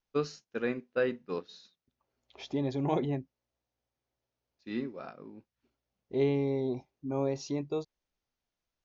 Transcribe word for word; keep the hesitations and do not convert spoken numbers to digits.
treinta y dos. Pues tienes uno bien. Sí, wow. Eh, novecientos